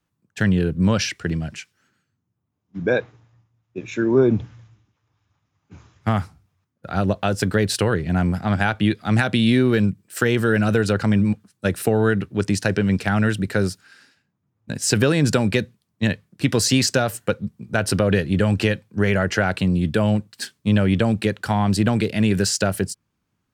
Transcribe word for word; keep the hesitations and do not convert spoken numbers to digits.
turn you to mush pretty much. You bet. It sure would. Huh. I, it's a great story, and I'm I'm happy I'm happy you and Fravor and others are coming like forward with these type of encounters, because civilians don't get, you know, people see stuff, but that's about it. You don't get radar tracking, you don't you know you don't get comms, you don't get any of this stuff. It's